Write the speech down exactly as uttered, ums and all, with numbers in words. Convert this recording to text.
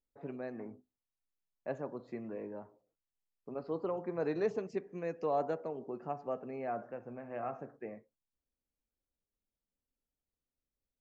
फिर मैं नहीं, ऐसा कुछ सीन रहेगा। तो मैं सोच रहा हूँ कि मैं रिलेशनशिप में तो आ जाता हूँ, कोई खास बात नहीं है, आज का समय है, आ सकते हैं।